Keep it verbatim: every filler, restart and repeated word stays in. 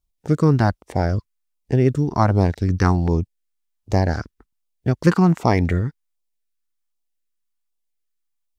Click on that file and it will automatically download that app. Now click on Finder